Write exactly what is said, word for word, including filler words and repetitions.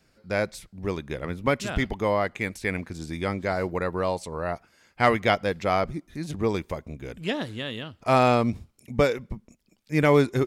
That's really good. I mean, as much yeah. as people go, oh, I can't stand him because he's a young guy or whatever else, or how, how he got that job, he, he's really fucking good. Yeah, yeah, yeah. Um, but, you know,